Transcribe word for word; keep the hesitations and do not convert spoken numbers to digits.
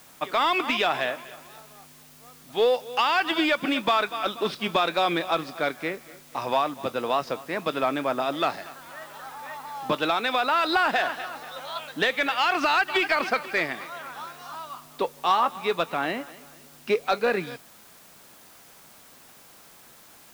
मकाम दिया है वो आज भी अपनी बार उसकी बारगाह में अर्ज करके अहवाल बदलवा सकते हैं। बदलाने वाला अल्लाह है, बदलाने वाला अल्लाह है, लेकिन अर्ज आज भी कर सकते हैं। तो आप ये बताएं कि अगर